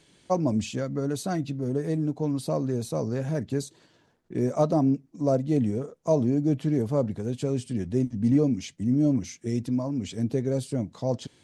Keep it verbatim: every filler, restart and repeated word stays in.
kalmamış ya. Böyle sanki böyle elini kolunu sallaya sallaya herkes e, adamlar geliyor, alıyor, götürüyor fabrikada çalıştırıyor. Değil, biliyormuş, bilmiyormuş, eğitim almış, entegrasyon, culture